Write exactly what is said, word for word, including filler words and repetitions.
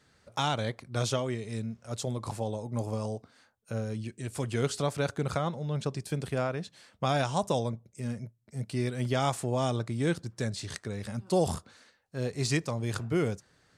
A R E C, daar zou je in uitzonderlijke gevallen ook nog wel uh, je, voor het jeugdstrafrecht kunnen gaan, ondanks dat hij twintig jaar is. Maar hij had al een, een, een keer een jaar voorwaardelijke jeugddetentie gekregen. En toch uh, is dit dan weer gebeurd.